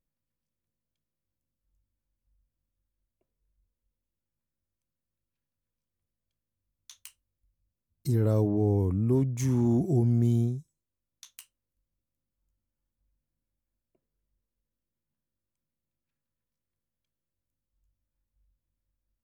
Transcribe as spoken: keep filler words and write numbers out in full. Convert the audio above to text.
Ìràwọ̀ lójú omi.